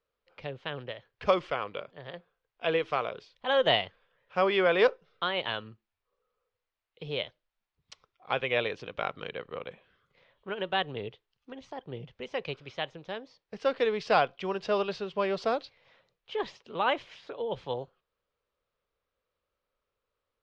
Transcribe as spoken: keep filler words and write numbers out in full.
Co-founder. Co-founder. Uh-huh. Elliot Fallows. Hello there. How are you, Elliot? I am here. I think Elliot's in a bad mood, everybody. I'm not in a bad mood. I'm in a sad mood. But it's okay to be sad sometimes. It's okay to be sad. Do you want to tell the listeners why you're sad? Just life's awful.